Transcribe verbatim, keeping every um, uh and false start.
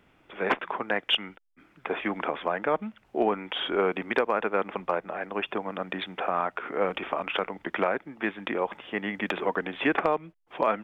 West Connection das Jugendhaus Weingarten und äh, die Mitarbeiter werden von beiden Einrichtungen an diesem Tag äh, die Veranstaltung begleiten. Wir sind die auch diejenigen, die das organisiert haben. Vor allem